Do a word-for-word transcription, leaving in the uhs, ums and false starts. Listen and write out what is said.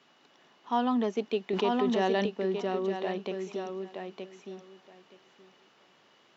How long does it take to get to Jalan Pelajau by taxi?